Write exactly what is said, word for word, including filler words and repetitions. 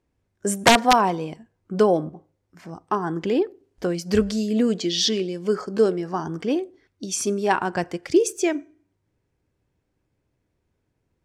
сдавали дом в Англии, то есть другие люди жили в их доме в Англии, и семья Агаты Кристи